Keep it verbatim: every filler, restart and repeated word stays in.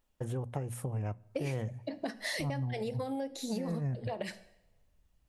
ラジオ体操やって、あやっぱ日の、本の企業だかええら。